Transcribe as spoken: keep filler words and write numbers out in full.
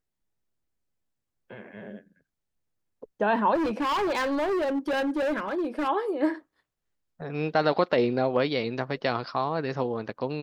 Trời, hỏi gì khó vậy anh, mới lên trên chơi hỏi gì khó vậy? Người ta đâu có tiền đâu, bởi vậy người ta phải cho khó để thua, người ta cũng